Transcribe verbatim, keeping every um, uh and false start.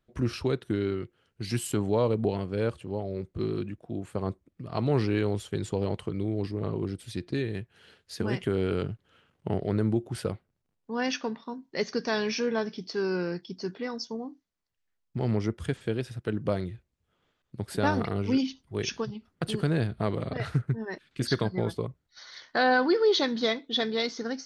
plus chouette que juste se voir et boire un verre, tu vois. On peut du coup faire un... à manger, on se fait une soirée entre nous, on joue à- aux jeux de société. Et c'est vrai Ouais. que on, on aime beaucoup ça. Ouais, je comprends. Est-ce que tu as un jeu là qui te, qui te plaît en ce moment? Moi, mon jeu préféré, ça s'appelle Bang. Donc c'est un, Bang, un jeu. oui, Oui. je connais. Ah, tu Mm. connais? Ah bah, Ouais, ouais, ouais, qu'est-ce que je t'en connais, ouais. penses, toi? Euh, oui, oui, j'aime bien, j'aime bien. Et c'est vrai que